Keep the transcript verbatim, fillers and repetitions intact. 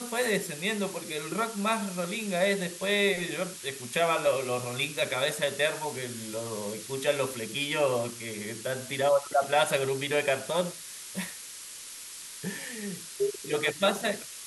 fue descendiendo, porque el rock más rolinga es después, yo escuchaba los lo rolinga cabeza de termo, que lo escuchan los flequillos que están tirados en la plaza con un vino de cartón. Lo que pasa